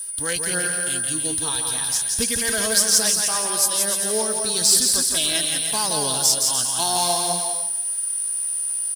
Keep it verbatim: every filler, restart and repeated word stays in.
Breaker, and Google Podcasts. Pick your favorite host of the site and follow us there, or be a super fan and follow us on all